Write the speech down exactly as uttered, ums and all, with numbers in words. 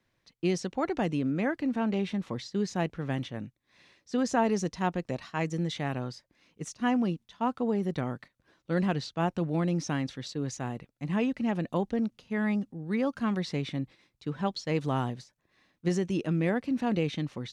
is supported by the American Foundation for Suicide Prevention. Suicide is a topic that hides in the shadows. It's time we talk away the dark, learn how to spot the warning signs for suicide, and how you can have an open, caring, real conversation to help save lives. Visit the American Foundation for